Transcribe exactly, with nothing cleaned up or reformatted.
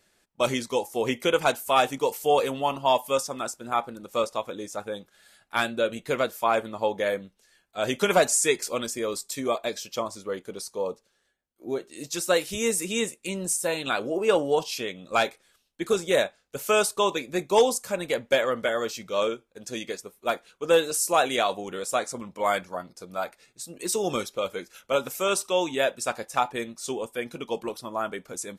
but he's got four. He could have had five. He got four in one half. First time that's been happened in the first half, at least, I think. And um, he could have had five in the whole game. Uh, he could have had six. Honestly, there was two extra chances where he could have scored. It's just like he is. He is insane. Like what we are watching, like because yeah, the first goal, the, the goals kind of get better and better as you go until you get to the like. Well, they're slightly out of order. It's like someone blind ranked them. Like it's it's almost perfect. But like, the first goal, yeah, it's like a tapping sort of thing. Could have got blocked on the line, but he puts it in.